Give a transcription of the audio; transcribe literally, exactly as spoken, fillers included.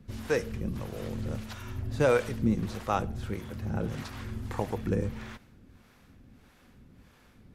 thick in the water. So it means about three battalions, probably